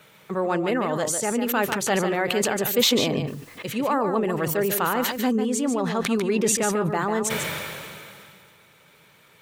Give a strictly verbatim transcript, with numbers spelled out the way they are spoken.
Number one mineral that seventy-five percent of Americans are deficient in. If you are a woman over thirty-five, magnesium will help you rediscover balance.